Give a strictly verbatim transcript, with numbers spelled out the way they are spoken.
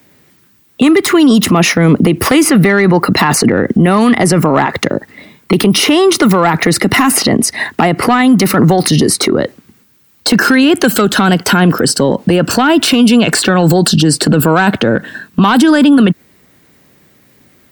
In between each mushroom, they place a variable capacitor known as a varactor. They can change the varactor's capacitance by applying different voltages to it. To create the photonic time crystal, they apply changing external voltages to the varactor, modulating the